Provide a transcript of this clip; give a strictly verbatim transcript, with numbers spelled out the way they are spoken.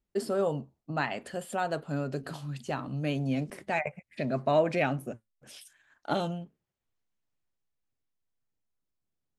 所有买特斯拉的朋友都跟我讲，每年可大概可以整个包这样子。嗯，